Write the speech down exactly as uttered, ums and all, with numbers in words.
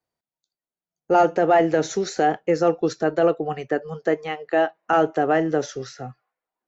L'Alta Vall de Susa és al costat de la comunitat muntanyenca Alta Vall de Susa.